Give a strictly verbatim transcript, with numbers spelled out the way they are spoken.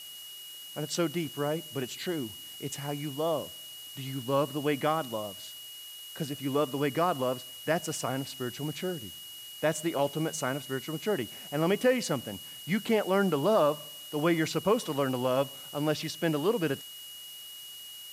And it's so deep, right? But it's true. It's how you love. Do you love the way God loves? Because if you love the way God loves, that's a sign of spiritual maturity. That's the ultimate sign of spiritual maturity. And let me tell you something. You can't learn to love the way you're supposed to learn to love unless you spend a little bit of time